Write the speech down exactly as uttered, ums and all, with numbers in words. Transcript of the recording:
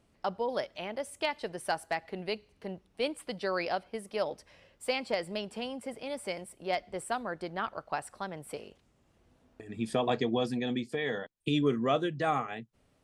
A bullet and a sketch of the suspect convict, convinced the jury of his guilt. Sanchez maintains his innocence, yet this summer did not request clemency. And he felt like it wasn't going to be fair. He would rather die